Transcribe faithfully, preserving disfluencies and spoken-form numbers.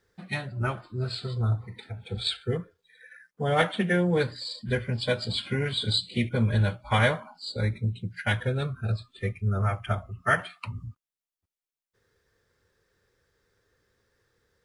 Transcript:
And nope, this is not the captive screw. What I like to do with different sets of screws is keep them in a pile so I can keep track of them as I'm taking the laptop apart.